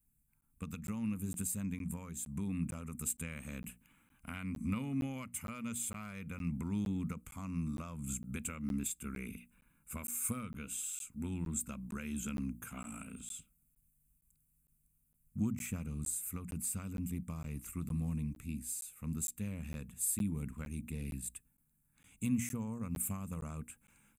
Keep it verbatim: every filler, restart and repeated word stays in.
But the drone of his descending voice boomed out of the stairhead, and no more turn aside and brood upon love's bitter mystery, for Fergus rules the brazen cars. Wood shadows floated silently by through the morning peace, from the stairhead seaward where he gazed. Inshore and farther out,